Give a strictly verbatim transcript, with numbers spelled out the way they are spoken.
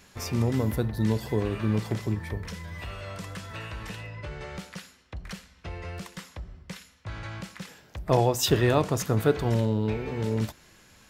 maximum en fait de notre, de notre production. Alors Cirea, parce qu'en fait on, on